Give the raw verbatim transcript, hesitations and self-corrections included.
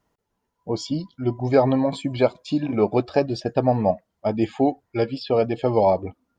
Aussi, le Gouvernement suggère-t-il le retrait de cet amendement ; à défaut, l'avis serait défavorable.